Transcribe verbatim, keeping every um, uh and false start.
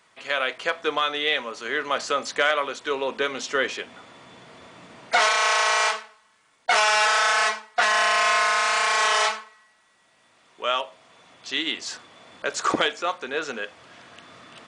had I kept them on the ambulance. So here's my son Skylar. Let's do a little demonstration. Well, geez, that's quite something, isn't it?